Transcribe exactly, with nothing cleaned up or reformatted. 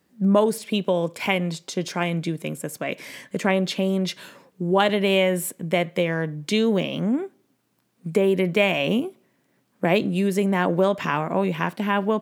most people tend to try and do things this way. They try and change what it is that they're doing day to day, right? Using that willpower. Oh, you have to have willpower.